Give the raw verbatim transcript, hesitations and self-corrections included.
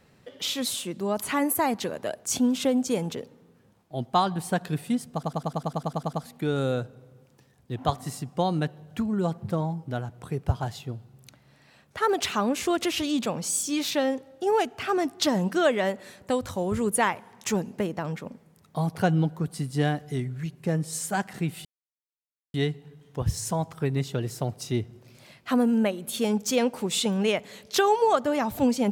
是许多参赛者的亲身见证。On parle de sacrifice parce que les participants mettent tout leur temps dans la préparation. 他们常说这是一种牺牲，因为他们整个人都投入在准备当中。Entraînement quotidien et week-end sacrifié pour s'entraîner sur les sentiers. 他们每天艰苦训练，周末都要奉献